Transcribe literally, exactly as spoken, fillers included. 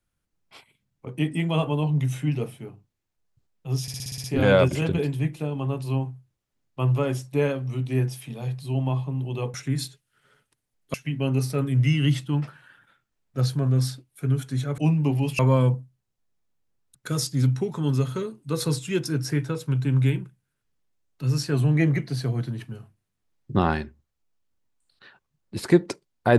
Weil ir- irgendwann hat man auch ein Gefühl dafür. Also es ist ja Ja, derselbe bestimmt. Entwickler, man hat so, man weiß, der würde jetzt vielleicht so machen oder abschließt. Spielt man das dann in die Richtung, dass man das vernünftig ab, unbewusst. Aber krass, diese Pokémon-Sache, das, was du jetzt erzählt hast mit dem Game, das ist ja so ein Game, gibt es ja heute nicht mehr. Nein. Es gibt ein